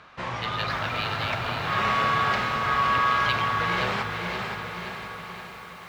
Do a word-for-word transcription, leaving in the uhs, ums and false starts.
It's just amazing.